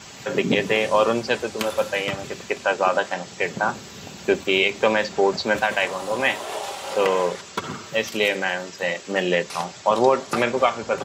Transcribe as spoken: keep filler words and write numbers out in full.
दिखे थे, और उनसे तो तुम्हें पता ही है मैं कितना ज़्यादा कनेक्टेड था, क्योंकि एक तो मैं स्पोर्ट्स में था ताइक्वांडो में, तो इसलिए मैं उनसे मिल लेता हूँ और वो मेरे को काफ़ी पसंद